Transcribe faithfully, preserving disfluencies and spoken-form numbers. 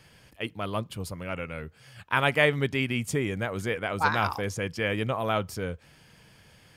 ate my lunch or something, I don't know. And I gave him a D D T, and that was it. That was wow. enough. They said, yeah, you're not allowed to